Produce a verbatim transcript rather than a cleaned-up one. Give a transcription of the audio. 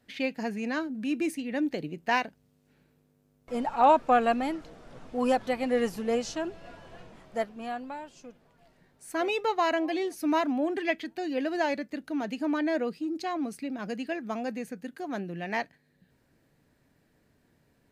ஷேக் ஹசீனா பிபிசியிடம் தெரிவித்தார். In our parliament we have taken a resolution that Myanmar should சமீப வாரங்களில் சுமார் மூன்று லட்சத்து எழுபதாயிரத்திற்கும் அதிகமான ரோஹிஞ்சா முஸ்லிம் அகதிகள் வங்கதேசத்திற்கு வந்துள்ளனர்.